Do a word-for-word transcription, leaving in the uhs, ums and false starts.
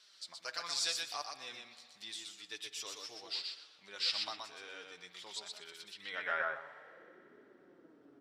Da kann man sich sehr viel abnehmen, wie, wie der Typ so euphorisch und wieder charmant äh, den, den Close einfällt. Finde ich mega geil.